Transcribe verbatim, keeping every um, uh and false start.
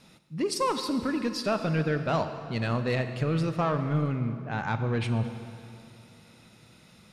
They still have some pretty good stuff under their belt. You know, they had Killers of the Flower Moon, uh, Apple Original